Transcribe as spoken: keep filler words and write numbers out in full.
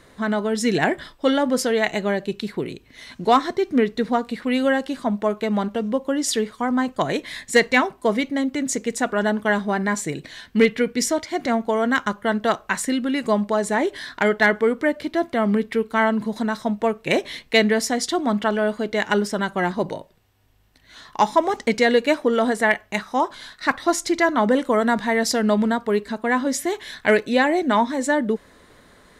মহানগৰ জিলাৰ ষোল্ল বছৰীয়া এগৰাকী কিশোৰী গুৱাহাটীত মৃত্যু হোৱা কিশোৰীগৰাকী সম্পৰ্কে মন্তব্য কৰি শ্ৰী শৰ্মাই কয় যে তেওঁ কোভিড নাইনটিন চিকিৎসা প্ৰদান কৰা হোৱা নাছিল মৃত্যুৰ পিছতহে তেওঁ কৰোনা আক্ৰান্ত আছিল বুলি গম পোৱা যায় আৰু তাৰ পৰিপ্ৰেক্ষিতত তেওঁৰ মৃত্যুৰ কাৰণ ঘোষণা সম্পৰ্কে কেন্দ্ৰীয় স্বাস্থ্য মন্ত্ৰালয়ৰ সৈতে আলোচনা কৰা হ'ব অসমত এতিয়ালৈকে ষোল্ল হাজাৰ এশ সাতষষ্ঠিটা নবেল কৰোনা ভাইৰাছৰ নমুনা পৰীক্ষা কৰা হৈছে আৰু ইয়াৰে ন হাজাৰ